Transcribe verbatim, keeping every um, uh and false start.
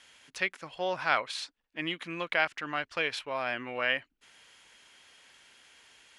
Take the whole house, and you can look after my place while I am away.